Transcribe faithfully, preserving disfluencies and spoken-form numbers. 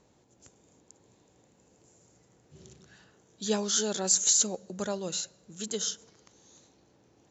я уже раз все убралось видишь